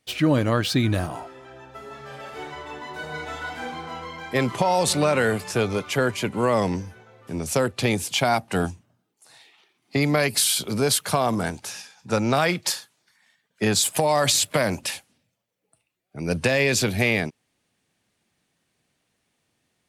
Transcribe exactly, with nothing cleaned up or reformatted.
Join R C now. In Paul's letter to the church at Rome, in the thirteenth chapter, he makes this comment: the night is far spent, and the day is at hand.